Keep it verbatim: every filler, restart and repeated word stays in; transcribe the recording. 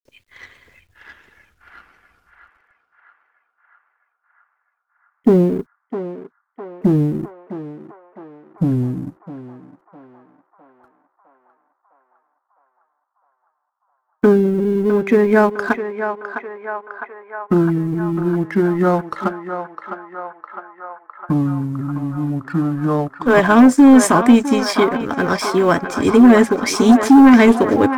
嗯嗯嗯嗯嗯，我觉得要看，嗯，我觉得要看，嗯，我觉得要看，对，好像是扫地机器人嘛，然后洗碗机，另外什么洗衣机吗？还是什么？我也